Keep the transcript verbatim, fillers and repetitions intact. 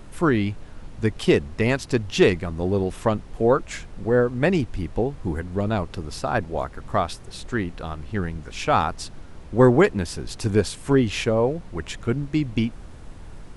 Free, the kid danced a jig on the little front porch, where many people, who had run out to the sidewalk across the street on hearing the shots, were witnesses to this free show which couldn't be beat.